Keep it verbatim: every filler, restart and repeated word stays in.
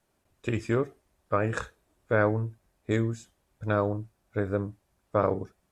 Teithiwr, baich, fewn, hiws, pnawn, rhythm, fawr